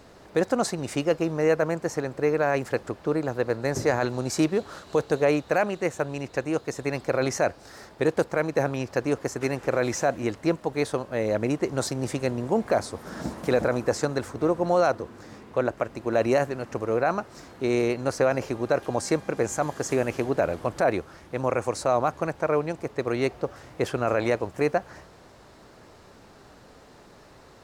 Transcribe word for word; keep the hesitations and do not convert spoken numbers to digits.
Pero esto no significa que inmediatamente se le entregue la infraestructura y las dependencias al municipio, puesto que hay trámites administrativos que se tienen que realizar. Pero estos trámites administrativos que se tienen que realizar y el tiempo que eso eh, amerite no significa en ningún caso que la tramitación del futuro comodato, con las particularidades de nuestro programa, eh, no se van a ejecutar como siempre pensamos que se iban a ejecutar. Al contrario, hemos reforzado más con esta reunión que este proyecto es una realidad concreta.